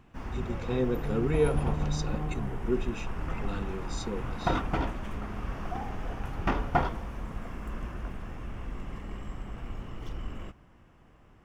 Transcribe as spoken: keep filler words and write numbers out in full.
He became a career officer in the British Colonial Service.